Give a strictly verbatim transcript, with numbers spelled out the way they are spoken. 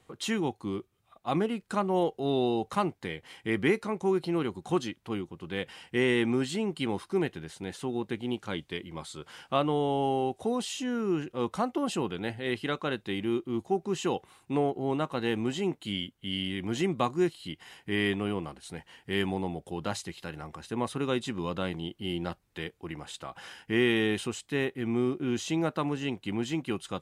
中国アメリカの艦艇、えー、米艦攻撃能力誇示ということで、えー、無人機も含めてですね総合的に書いています。あのー、広州広東省でね、えー、開かれている航空ショーの中で無人機無人爆撃機、えー、のようなですね、えー、ものもこう出してきたりなんかして、まあ、それが一部話題になっておりました。えー、そして無新型無人機無人機を使っ